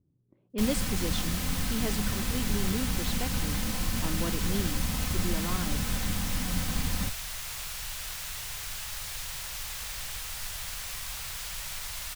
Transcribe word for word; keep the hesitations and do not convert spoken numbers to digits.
In this position, he has a completely new perspective on what it means to be alive.